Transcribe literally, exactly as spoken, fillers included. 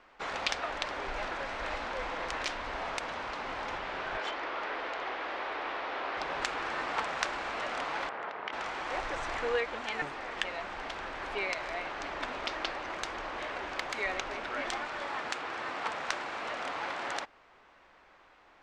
Cooler can handle, you know, steer it, right? Theoretically. Right.